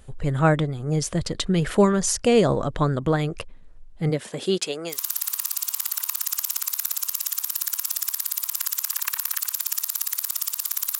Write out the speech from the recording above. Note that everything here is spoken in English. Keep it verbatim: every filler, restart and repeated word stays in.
hope in hardening is that it may form a scale upon the blank, and if the heating is